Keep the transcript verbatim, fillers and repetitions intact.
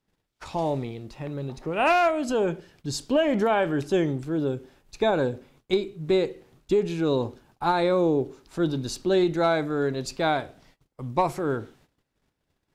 call me in ten minutes going, oh, it was a display driver thing for the, it's got a eight bit digital I O for the display driver, and it's got a buffer